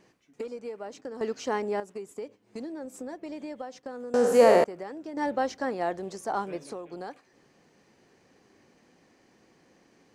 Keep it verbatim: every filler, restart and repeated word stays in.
Belediye Başkanı Haluk Şahin Yazgı ise günün anısına belediye başkanlığını ziyaret eden Genel Başkan Yardımcısı Ahmet Sorgun'a